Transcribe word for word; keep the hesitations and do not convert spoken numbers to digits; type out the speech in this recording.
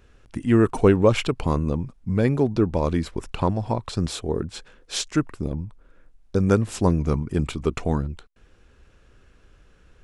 The Iroquois rushed upon them, mangled their bodies with tomahawks and swords, stripped them, and then flung them into the torrent.